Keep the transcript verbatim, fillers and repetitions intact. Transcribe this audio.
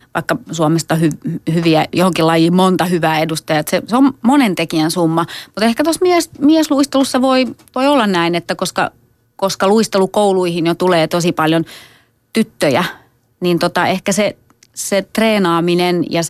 vaikka Suomesta hy- hyviä, johonkin lajiin monta hyvää edustajaa. Se, se on monen tekijän summa. Mutta ehkä tuossa mies, miesluistelussa voi, voi olla näin, että koska, koska luistelukouluihin jo tulee tosi paljon tyttöjä, niin tota, ehkä se, se treenaaminen ja